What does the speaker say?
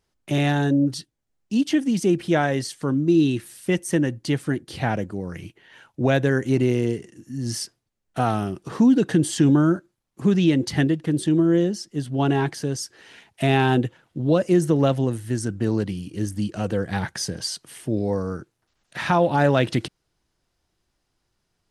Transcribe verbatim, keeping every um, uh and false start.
And each of these A P Is for me fits in a different category, whether it is uh, who the consumer, who the intended consumer is, is one axis, and what is the level of visibility is the other axis for how I like to